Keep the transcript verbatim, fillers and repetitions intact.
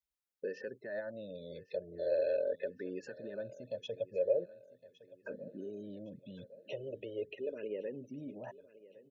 في شركة يعني كان كان بيسافر اليابان كتير، كان في شركة في اليابان بي- بيتكلم بيتكلم على اليابان دي